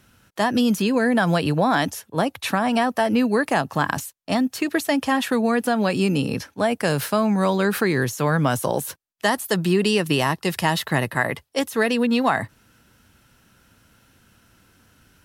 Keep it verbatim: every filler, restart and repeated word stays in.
That means you earn on what you want, like trying out that new workout class, and two percent cash rewards on what you need, like a foam roller for your sore muscles. That's the beauty of the Active Cash credit card. It's ready when you are.